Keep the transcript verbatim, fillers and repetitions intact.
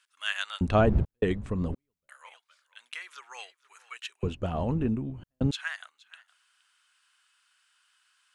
The man untied the pig from the wheelbarrow and gave the rope with which it was bound into Hen's hand.